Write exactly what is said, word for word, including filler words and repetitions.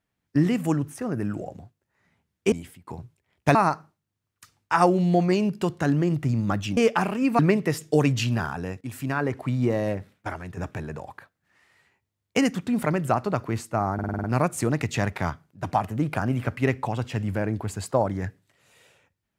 l'evoluzione dell'uomo è magnifico, ha un momento talmente immaginario e arriva talmente originale. Il finale qui è veramente da pelle d'oca. Ed è tutto inframmezzato da questa narrazione che cerca, da parte dei cani, di capire cosa c'è di vero in queste storie.